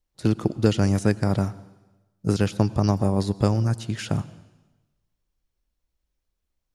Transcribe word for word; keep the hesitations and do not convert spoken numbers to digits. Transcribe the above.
tylko uderzenia zegara. Zresztą panowała zupełna cisza.